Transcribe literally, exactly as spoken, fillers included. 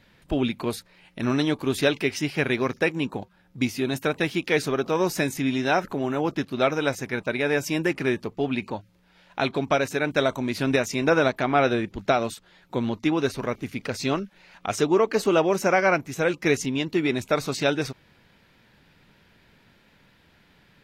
públicos en un año crucial que exige rigor técnico, visión estratégica y sobre todo sensibilidad como nuevo titular de la Secretaría de Hacienda y Crédito Público. Al comparecer ante la Comisión de Hacienda de la Cámara de Diputados, con motivo de su ratificación, aseguró que su labor será garantizar el crecimiento y bienestar social de su